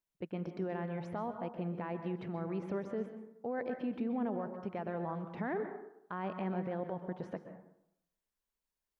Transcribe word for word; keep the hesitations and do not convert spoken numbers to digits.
Begin to do it on yourself. I can guide you to more resources. Or if you do want to work together long term, I am available for just a